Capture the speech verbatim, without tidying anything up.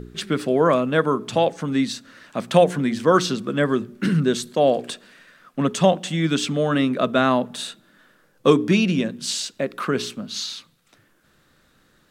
before. I never taught from these, I've taught from these verses, but never this thought. I want to talk to you this morning about obedience at Christmas.